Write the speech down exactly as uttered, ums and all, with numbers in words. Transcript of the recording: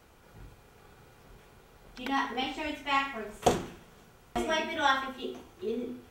Do not make sure it's backwards. Just wipe it off if you, you